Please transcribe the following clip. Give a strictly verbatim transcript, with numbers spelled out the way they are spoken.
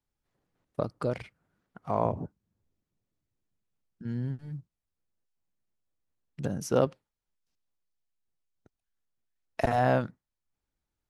فكر. اه. مم. بالظبط. آه